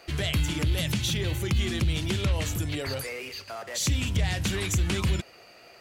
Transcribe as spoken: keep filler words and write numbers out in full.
Back to your left, chill, forget it, man, you lost the mirror. She got drinks and make with